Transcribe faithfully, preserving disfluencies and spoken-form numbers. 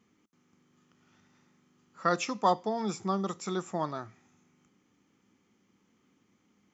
хочу пополнить номер телефона